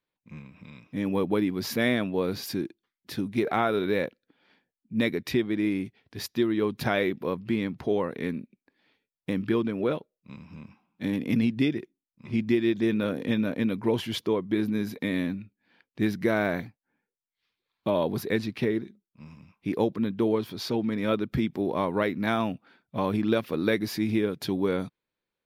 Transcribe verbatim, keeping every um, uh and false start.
Mm-hmm. And what, what he was saying was to to get out of that negativity, the stereotype of being poor and and building wealth. Mm-hmm. And and he did it. Mm-hmm. He did it in the in the in the grocery store business. And this guy uh, was educated. Mm-hmm. He opened the doors for so many other people. Uh, right now, uh, he left a legacy here to where